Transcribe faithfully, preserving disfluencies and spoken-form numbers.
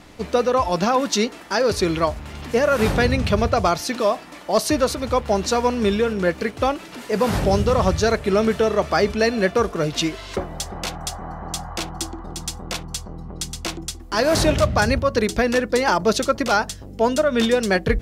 उत्पादर अधा होची आयोसिल रो यार रिफाइनिंग क्षमता वार्षिक अस्सी दशमिक पंचावन मिलियन मेट्रिक टन एवं पंदर हजार किलोमीटर रो पाइपलाइन नेटवर्क रही। आयोसिल रो पानीपत रिफाइनरी आवश्यक थिबा पंदर मिलियन मेट्रिक